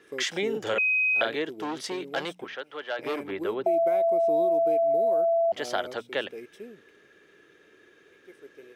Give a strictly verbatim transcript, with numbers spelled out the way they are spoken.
श्मीन धर्मागेर तुलसी आणि कुशध्वजागेर वेदवतीचे सार्थक केले.